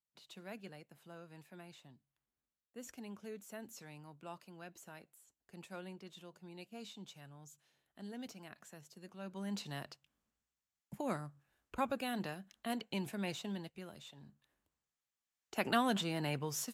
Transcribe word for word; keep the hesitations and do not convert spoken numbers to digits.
to regulate the flow of information. This can include censoring or blocking websites, controlling digital communication channels, and limiting access to the global internet. four. Propaganda and information manipulation. Technology enables